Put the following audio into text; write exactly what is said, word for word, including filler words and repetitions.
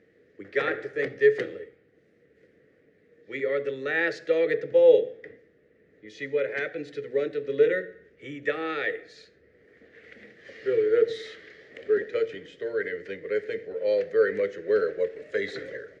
We got to think differently. We are the last dog at the bowl. You see what happens to the runt of the litter? He dies. Billy, that's a very touching story and everything, but I think we're all very much aware of what we're facing here.